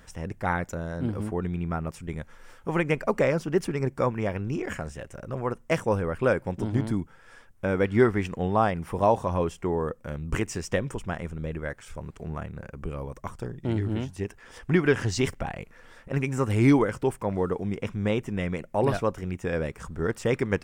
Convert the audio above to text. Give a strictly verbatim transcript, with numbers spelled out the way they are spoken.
De kaarten mm-hmm. voor de minima en dat soort dingen. Waarvan ik denk, oké, okay, als we dit soort dingen de komende jaren neer gaan zetten, dan wordt het echt wel heel erg leuk. Want tot mm-hmm. nu toe uh, werd Eurovision Online vooral gehost door een Britse stem. Volgens mij een van de medewerkers van het online uh, bureau wat achter mm-hmm. Eurovision zit. Maar nu hebben we er een gezicht bij. En ik denk dat dat heel erg tof kan worden om je echt mee te nemen in alles ja. wat er in die twee weken gebeurt. Zeker met